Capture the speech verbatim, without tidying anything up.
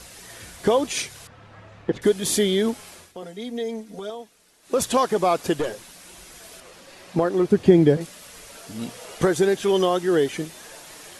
Coach, it's good to see you on an evening. Well, let's talk about today. Martin Luther King Day, mm-hmm. presidential inauguration.